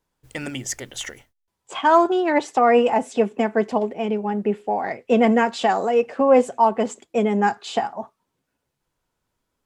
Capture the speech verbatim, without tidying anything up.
in the music industry. Tell me your story as you've never told anyone before, in a nutshell. Like, who is August in a nutshell?